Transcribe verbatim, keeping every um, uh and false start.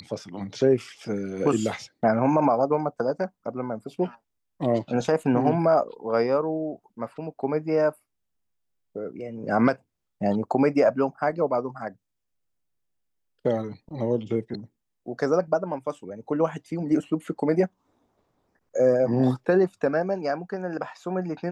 انفصلوا، انت شايف آه، ايه اللي بص احسن؟ يعني هما مع بعض، هما التلاتة قبل ما ينفصلوا. اه. انا شايف ان امم. هما غيروا مفهوم الكوميديا في- يعني عامة. يعني الكوميديا قبلهم حاجة وبعدهم حاجة. فعلا انا برضه شايف كده. وكذلك بعد ما انفصلوا، يعني كل واحد فيهم ليه اسلوب في الكوميديا آه، امم. مختلف تماما. يعني ممكن اللي بحسهم الاتنين